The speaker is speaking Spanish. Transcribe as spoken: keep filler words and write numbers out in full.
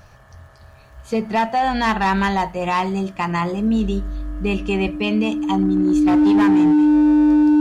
Se trata de una rama lateral del canal de Midi del que depende administrativamente.